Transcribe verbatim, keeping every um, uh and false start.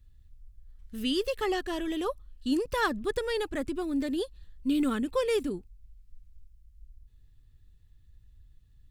వీధి కళాకారులలో ఇంత అద్భుతమైన ప్రతిభ ఉందని నేను అనుకోలేదు.